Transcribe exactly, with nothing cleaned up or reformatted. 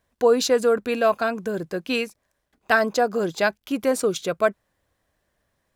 पयशे जोडपी लोकांक धरतकीच तांच्या घरच्यांक कितें सोंसचें पडटा